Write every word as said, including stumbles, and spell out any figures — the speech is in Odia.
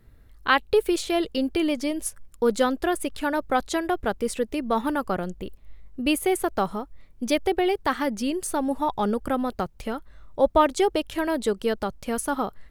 ଆର୍ଟିଫିସିଆଲ୍ ଇଣ୍ଟିଲିଜେନ୍ସ ଓ ଯନ୍ତ୍ର ଶିକ୍ଷଣ ପ୍ରଚଣ୍ଡ ପ୍ରତିଶ୍ରୁତି ବହନ କରନ୍ତି, ବିଶେଷତଃ ଯେତେବେଳେ ତାହା ଜିନ୍ ସମୂହ ଅନୁକ୍ରମ ତଥ୍ୟ ଓ ପର୍ଯ୍ୟବେକ୍ଷଣ ଯୋଗ୍ୟ ତଥ୍ୟ ସହ